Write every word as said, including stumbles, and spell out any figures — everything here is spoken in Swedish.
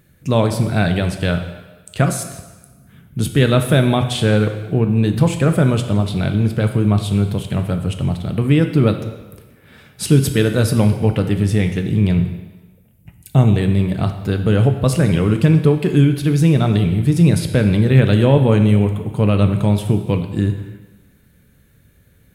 ett lag som är ganska kast. Du spelar fem matcher och ni torskar de fem första matcherna, eller ni spelar sju matcher och ni torskar de fem första matcherna. Då vet du att slutspelet är så långt bort att det finns egentligen ingen anledning att börja hoppas längre. Och du kan inte åka ut, det finns ingen anledning. Det finns ingen spänning i det hela. Jag var i New York och kollade amerikansk fotboll i